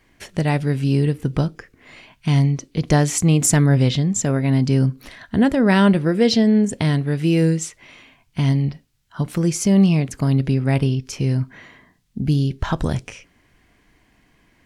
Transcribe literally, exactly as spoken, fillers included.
that I've reviewed of the book, and it does need some revision. So we're going to do another round of revisions and reviews, and hopefully soon here it's going to be ready to be public.